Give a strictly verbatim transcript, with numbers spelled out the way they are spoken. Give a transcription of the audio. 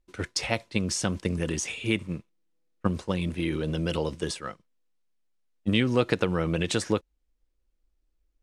protecting something that is hidden from plain view in the middle of this room. And you look at the room and it just looks